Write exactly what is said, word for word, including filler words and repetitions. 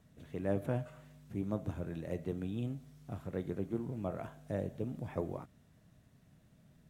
الخلافة في مظهر الآدميين، أخرج رجل ومرأة، آدم وحواء.